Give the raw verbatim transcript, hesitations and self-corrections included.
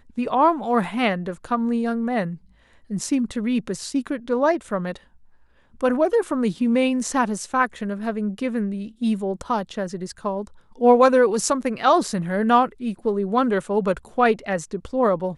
the arm or hand of comely young men, and seemed to reap a secret delight from it. But whether from the humane satisfaction of having given the evil touch, as it is called, or whether it was something else in her, not equally wonderful, but quite as deplorable,